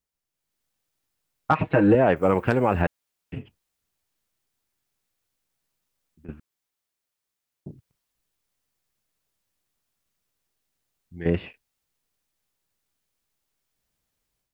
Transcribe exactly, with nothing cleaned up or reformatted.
احسن لاعب انا بتكلم على الهداف. ماشي.